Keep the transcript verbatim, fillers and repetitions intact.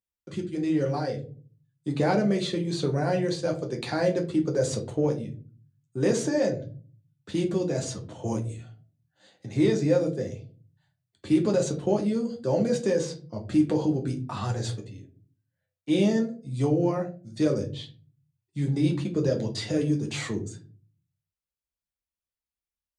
The people you need in your life. You got to make sure you surround yourself with the kind of people that support you. Listen, people that support you. And here's the other thing. People that support you, don't miss this, are people who will be honest with you. In your village, you need people that will tell you the truth.